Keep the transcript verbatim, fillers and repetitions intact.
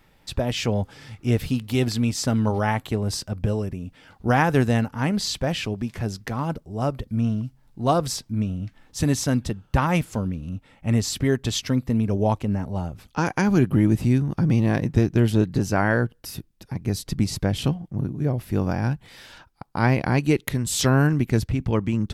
special if he gives me some miraculous ability, rather than I'm special because God loved me, loves me, sent his son to die for me, and his spirit to strengthen me to walk in that love. I, I would agree with you. I mean, I, th- there's a desire, to, I guess, to be special. We, we all feel that. I, I get concerned because people are being